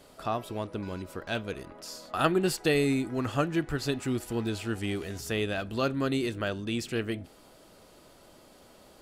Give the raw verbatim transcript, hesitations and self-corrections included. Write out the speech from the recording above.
Cops want the money for evidence. I'm gonna stay one hundred percent truthful in this review and say that Blood Money is my least favorite